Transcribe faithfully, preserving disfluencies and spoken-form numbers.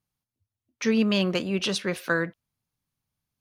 dreaming that you just referred